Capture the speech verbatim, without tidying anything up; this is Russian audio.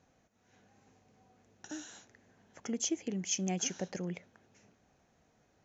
включи фильм щенячий патруль